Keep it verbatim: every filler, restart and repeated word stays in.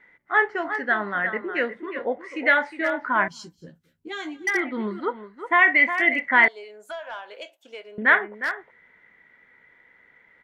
Antioksidanlar da biliyorsunuz oksidasyon karşıtı. Yani vücudumuzu serbest radikallerin zararlı etkilerinden